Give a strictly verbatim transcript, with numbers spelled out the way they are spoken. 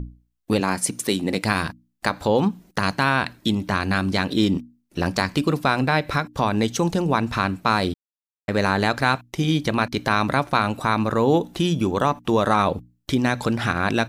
เวลา สิบสี่นาฬิกากับผมตาตาอินตานามยางอินหลังจากที่คุณฟังได้พักผ่อนในช่วงเที่ยงวันผ่านไปได้เวลาแล้วครับที่จะมาติดตามรับฟังความรู้ที่อยู่รอบตัวเราที่น่าค้นหาและ